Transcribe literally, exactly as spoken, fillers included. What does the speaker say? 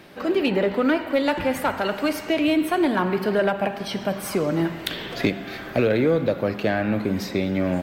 Condividere con noi quella che è stata la tua esperienza nell'ambito della partecipazione. Sì, allora io da qualche anno che insegno